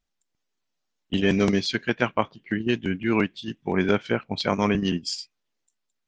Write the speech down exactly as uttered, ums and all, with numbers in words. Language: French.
Il est nommé secrétaire particulier de Durruti pour les affaires concernant les milices.